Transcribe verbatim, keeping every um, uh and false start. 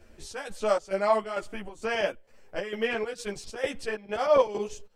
Sets us, and all God's people said, amen. Listen, Satan knows